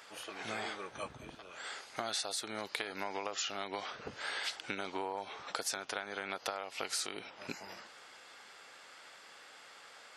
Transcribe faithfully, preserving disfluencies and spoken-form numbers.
Osobito igru kako izgleda? Sasvim je okej, mnogo lepše nego kad se ne trenira i na Taraflexu.